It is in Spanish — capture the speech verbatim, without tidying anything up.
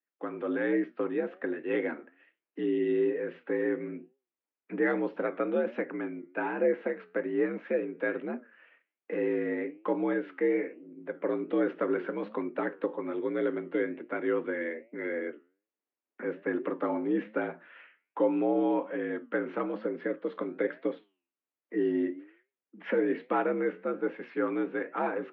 cuando lee historias que le llegan. Y este, mm, digamos, tratando de segmentar esa experiencia interna, eh, cómo es que de pronto establecemos contacto con algún elemento identitario de eh, este, el protagonista, cómo eh, pensamos en ciertos contextos y se disparan estas decisiones de, ah, es